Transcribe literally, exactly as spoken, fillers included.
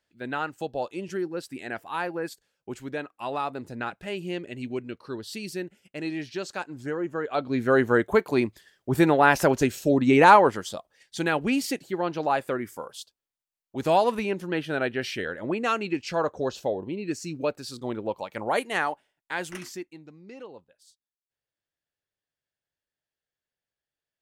the non-football injury list, the N F I list, which would then allow them to not pay him and he wouldn't accrue a season. And it has just gotten very, very ugly very, very quickly within the last, I would say, forty-eight hours or so. So now we sit here on July thirty-first with all of the information that I just shared, and we now need to chart a course forward. We need to see what this is going to look like. And right now, as we sit in the middle of this,